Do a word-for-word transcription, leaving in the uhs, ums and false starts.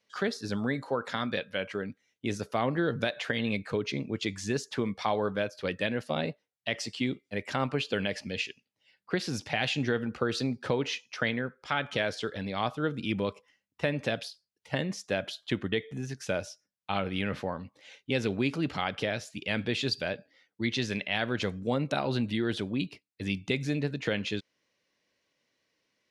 Chris is a Marine Corps combat veteran. He is the founder of Vet Training and Coaching, which exists to empower vets to identify, execute, and accomplish their next mission. Chris is a passion-driven person, coach, trainer, podcaster, and the author of the ebook, ten Steps, ten Steps to Predicted Success Out of the Uniform. He has a weekly podcast, The Ambitious Vet, reaches an average of one thousand viewers a week as he digs into the trenches.